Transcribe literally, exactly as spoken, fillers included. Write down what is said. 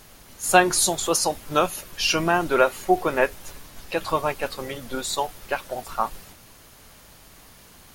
cinq cent soixante-neuf chemin de la Fauconnette, quatre-vingt-quatre mille deux cents Carpentras